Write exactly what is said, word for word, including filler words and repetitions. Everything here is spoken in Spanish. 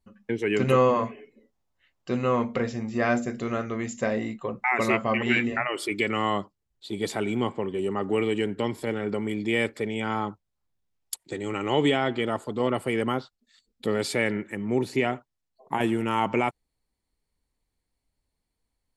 pienso yo. Tú Entonces, no, tú no presenciaste, tú no anduviste ahí con, ah, con sí, la claro, familia. claro, sí que no, sí que salimos, porque yo me acuerdo, yo entonces en el dos mil diez tenía, tenía una novia que era fotógrafa y demás. Entonces en, en Murcia hay una plaza